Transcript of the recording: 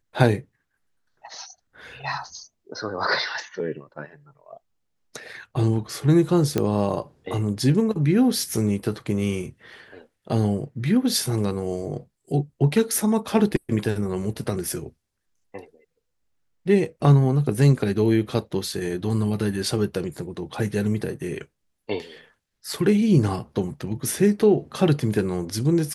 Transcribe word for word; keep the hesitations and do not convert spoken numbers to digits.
はい。です。いや、すすごいわかります。そういうのは大変なのは。あの、僕、それに関しては、あの、ええ、自分が美容室に行った時に、はい。あの、美容師さんがあの、お、お客様カルテみたいなのを持ってたんですよ。ええ、で、あの、なんか前回どういうカットをして、どんな話題で喋ったみたいなことを書いてあるみたいで、ええ、それいいなと思って、僕、生徒カルテみたいなのを自分で